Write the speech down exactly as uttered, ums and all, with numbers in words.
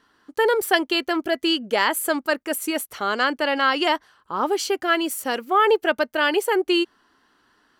नूतनं सङ्केतं प्रति ग्यास्-सम्पर्कस्य स्थानान्तरणाय आवश्यकानि सर्वाणि प्रपत्राणि सन्ति।